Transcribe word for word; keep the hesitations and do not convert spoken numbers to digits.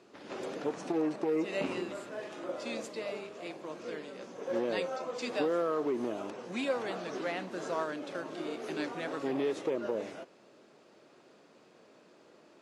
What's today's date? Today is Tuesday, April thirtieth, yeah. two thousand. Where are we now? We are in the Grand Bazaar in Turkey, and I've never been in Istanbul.